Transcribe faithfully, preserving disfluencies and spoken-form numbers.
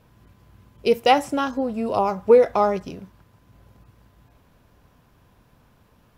If that's not who you are, where are you?